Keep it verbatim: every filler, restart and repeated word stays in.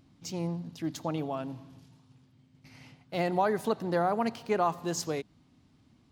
eighteen through twenty-one. And while you're flipping there, I want to kick it off this way.